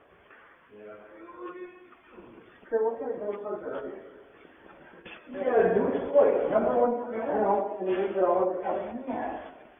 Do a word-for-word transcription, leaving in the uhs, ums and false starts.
So what kind of goes are you? Yeah, do it for you. Number one, you know, and these are all the time. Yeah.